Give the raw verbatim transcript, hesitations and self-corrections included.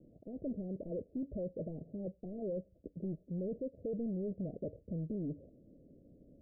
Oftentimes, I would see posts about how biased these major cable news networks can be.